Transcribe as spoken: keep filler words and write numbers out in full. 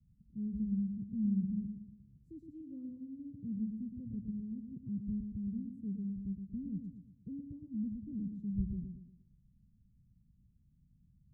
जाने की उम्मीद है। सुश्री रॉलिंग ने एबीसी को बताया कि आपातकालीन सेवाओं तक पहुंच उनका मुख्य लक्ष्य होगा।